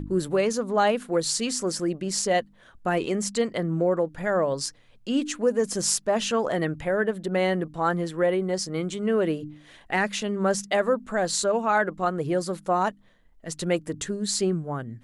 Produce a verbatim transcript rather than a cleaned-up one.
whose ways of life were ceaselessly beset by instant and mortal perils, each with its especial and imperative demand upon his readiness and ingenuity, action must ever press so hard upon the heels of thought as to make the two seem one.